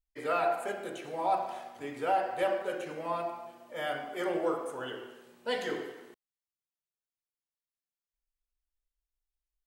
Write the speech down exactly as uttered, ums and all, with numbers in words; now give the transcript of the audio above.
The exact fit that you want, the exact depth that you want, and it'll work for you. Thank you.